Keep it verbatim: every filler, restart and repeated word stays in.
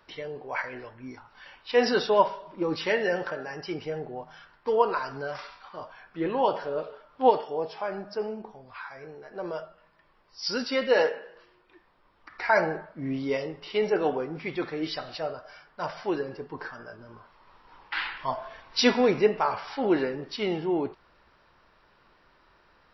天国还容易啊。先是说有钱人很难进天国，多难呢？比骆驼骆驼穿针孔还难。那么直接的看语言听这个文句就可以想象了，那富人就不可能了嘛。好，几乎已经把富人进入